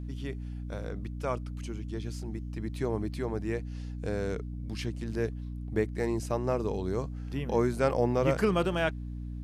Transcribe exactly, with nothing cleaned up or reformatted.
Peki e, bitti artık bu çocuk, yaşasın, bitti, bitiyor mu bitiyor mu diye e, bu şekilde bekleyen insanlar da oluyor. Değil mi? O yüzden onlara... Yıkılmadım ayak...